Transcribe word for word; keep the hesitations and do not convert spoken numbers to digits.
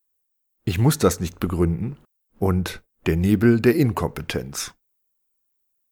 Ich muss das nicht begründen und der Nebel der Inkompetenz.